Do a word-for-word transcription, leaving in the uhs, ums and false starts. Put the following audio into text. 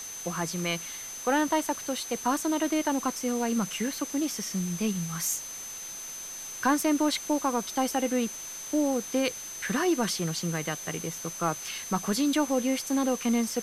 をはじめ、コロナ対策としてパーソナルデータの活用は今急速に進んでいます。感染防止効果が期待される一方で、プライバシーの侵害であったりですとか、まあ、個人情報流出などを懸念する